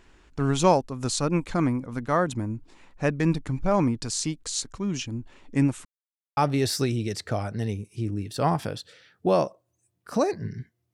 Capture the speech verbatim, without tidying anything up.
The result of the sudden coming of the guardsmen had been to compel me to seek seclusion in the... Obviously, he gets caught and then he, he leaves office. Well, Clinton